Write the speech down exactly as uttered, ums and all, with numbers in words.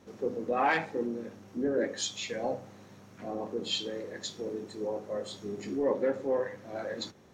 the purple dye from the Murex shell, uh, which they exported to all parts of the ancient world. Therefore, uh, as